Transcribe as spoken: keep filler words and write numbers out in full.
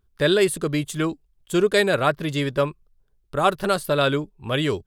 తెల్ల ఇసుక బీచ్లు, చురుకైన రాత్రి జీవితం, ప్రార్థనా స్థలాలు మరియు